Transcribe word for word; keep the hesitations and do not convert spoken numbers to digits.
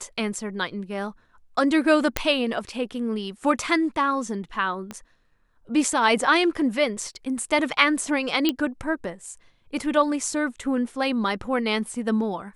that," answered Nightingale, "undergo the pain of taking leave for ten thousand pounds. Besides, I am convinced, instead of answering any good purpose, it would only serve to inflame my poor Nancy the more.